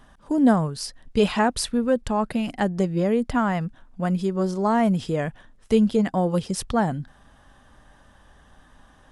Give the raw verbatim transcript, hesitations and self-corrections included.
Who knows, perhaps we were talking at the very time when he was lying here, thinking over his plan.